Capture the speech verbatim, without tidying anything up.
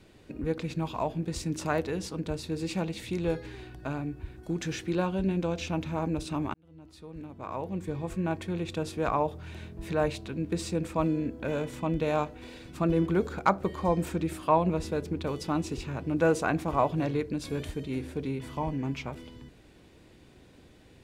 wirklich noch auch ein bisschen Zeit ist und dass wir sicherlich viele ähm, gute Spielerinnen in Deutschland haben. Das haben andere Nationen aber auch. Und wir hoffen natürlich, dass wir auch vielleicht ein bisschen von, äh, von, der, von dem Glück abbekommen für die Frauen, was wir jetzt mit der U zwanzig hatten. Und dass es einfach auch ein Erlebnis wird für die, für die Frauenmannschaft.